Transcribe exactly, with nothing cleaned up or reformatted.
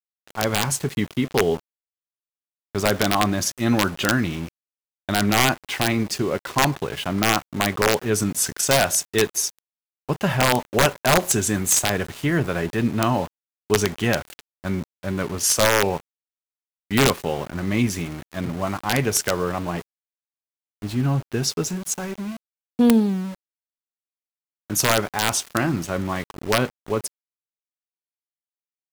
I've asked a few people, because I've been on this inward journey, and I'm not trying to accomplish. I'm not, my goal isn't success. It's, what the hell, what else is inside of here that I didn't know was a gift, and, and that was so beautiful and amazing. And when I discover it, I'm like, did you know this was inside me? Hmm. And so I've asked friends, I'm like, what, what's,